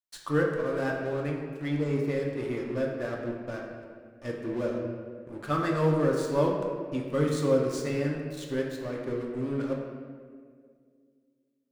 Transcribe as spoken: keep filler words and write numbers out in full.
Script on that morning, three days after he had left Abu Bakr at the well. When coming over a slope, he first saw the sand stretched like a lagoon up